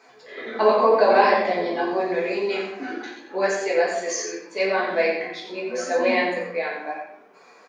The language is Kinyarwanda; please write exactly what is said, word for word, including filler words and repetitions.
Abakobwa bahatanye na Honorine bose basesurutse bambaye bikini gusa we yanze kuyambara.